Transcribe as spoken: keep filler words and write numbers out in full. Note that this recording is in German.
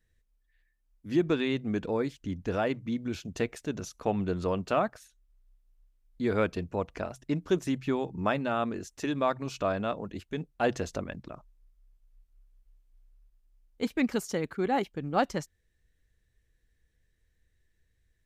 Wir bereden mit euch die drei biblischen Texte des kommenden Sonntags. Ihr hört den Podcast In Principio. Mein Name ist Till Magnus Steiner und ich bin Alttestamentler. Ich bin Christel Köhler, ich bin Neutestamentler.